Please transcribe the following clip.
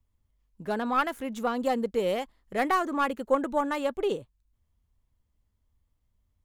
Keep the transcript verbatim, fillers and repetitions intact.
கனமான ஃபிரிட்ஜ் வாங்கியாந்துட்டு ரெண்டாவது மாடிக்கு கொண்டு போன்னா எப்படி?